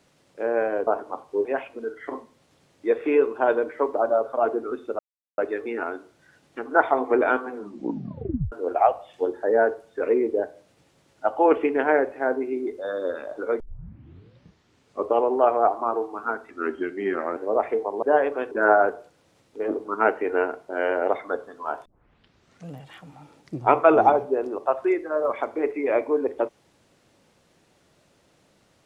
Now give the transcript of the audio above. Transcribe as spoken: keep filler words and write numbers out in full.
آه ويحمل الحب، يفيض هذا الحب على أفراد الأسرة جميعا، تمنحهم الأمن والعطف والحياة السعيدة. أقول في نهاية هذه العجلة وطال الله أعمار أمهاتنا جميعا ورحم الله دائما لأمهاتنا رحمة واسعة. الله يرحمهم. أما القصيدة لو حبيتي أقول لك